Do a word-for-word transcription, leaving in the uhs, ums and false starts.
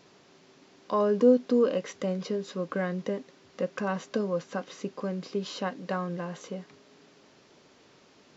Although two extensions were granted, the cluster was subsequently shut down last year.